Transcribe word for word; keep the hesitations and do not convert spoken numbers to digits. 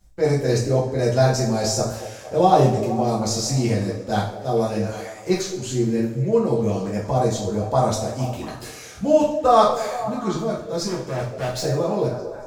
perinteisesti oppineet länsimaissa ja laajemminkin maailmassa siihen, että tällainen eksklusiivinen monogaaminen parisuhde on parasta ikinä. Mutta nykyisin vaikuttaa siltä, että se ei ole ollenkaan